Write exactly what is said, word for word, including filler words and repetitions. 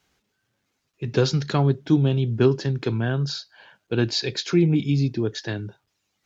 It doesn't come with too many built-in commands, but it's extremely easy to extend.